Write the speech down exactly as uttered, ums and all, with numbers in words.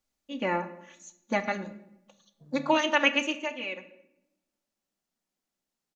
Y ya, ya calmé. Y cuéntame, ¿qué hiciste ayer?